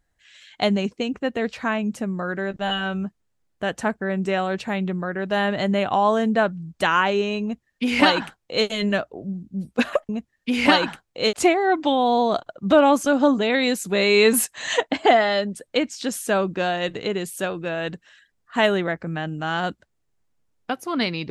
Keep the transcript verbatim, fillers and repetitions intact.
and they think that they're trying to murder them, that Tucker and Dale are trying to murder them, and they all end up dying. Yeah. Like in yeah. like in terrible but also hilarious ways, and it's just so good. It is so good. Highly recommend that. That's one I need